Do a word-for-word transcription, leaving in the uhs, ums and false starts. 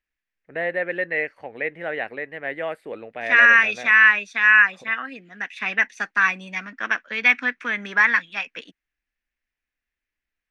ได้ได้ไปเล่นในของเล่นที่เราอยากเล่นใช่ไหมย่อส่วนลงไปใชอะไร่แบบนั้นใชน่ะ่ใช่โอ้ใช่อ้อเห็นมันแบบใช้แบบสไตล์นี้นะมันก็แบบเฮ้ยได้เพลิดเพลินมีบ้านหลังใหญ่ไปอีก